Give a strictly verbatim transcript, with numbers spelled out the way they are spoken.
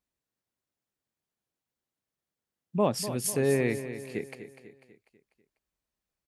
Bom, se você que- que-